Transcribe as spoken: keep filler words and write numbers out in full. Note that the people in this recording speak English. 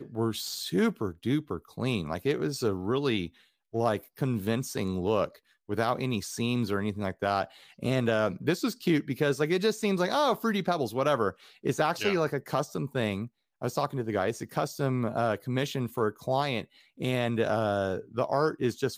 were super duper clean. Like it was a really like convincing look without any seams or anything like that. And uh, this was cute because like it just seems like, oh, Fruity Pebbles, whatever. It's actually yeah. like a custom thing. I was talking to the guy. It's a custom uh, commission for a client, and uh, the art is just